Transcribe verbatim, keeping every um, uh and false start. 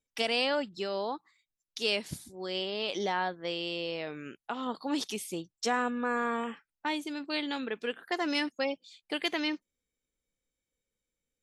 Creo yo que fue la de, mm, oh, ¿cómo es que se llama? Ay, se me fue el nombre, pero creo que también fue, creo que también